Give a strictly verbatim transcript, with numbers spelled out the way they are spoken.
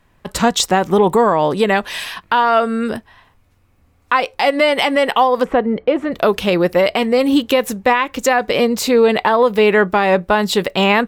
touch that little girl, you know. Um, I and then and then all of a sudden isn't okay with it, and then he gets backed up into an elevator by a bunch of ants